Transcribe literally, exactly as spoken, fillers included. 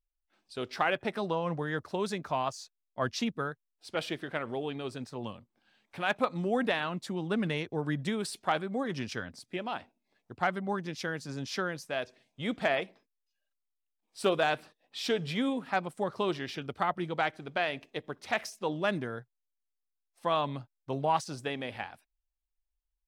So try to pick a loan where your closing costs are cheaper, especially if you're kind of rolling those into the loan. Can I put more down to eliminate or reduce private mortgage insurance, P M I? Your private mortgage insurance is insurance that you pay so that should you have a foreclosure, should the property go back to the bank, it protects the lender from the losses they may have.